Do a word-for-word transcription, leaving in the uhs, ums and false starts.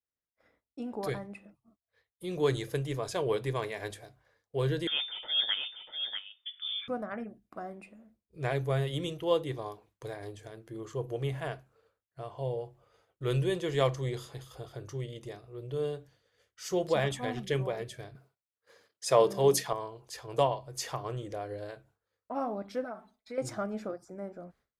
英国对，安全吗？英国你分地方，像我的地方也安全，我这地说哪里不安全？哪里不安全？移民多的地方不太安全，比如说伯明翰，然后伦敦就是要注意很很很注意一点了。伦敦说不安小偷全是真不安很多。全，小偷、嗯，强强盗抢你的人，哦，我知道，直接抢你手机那种。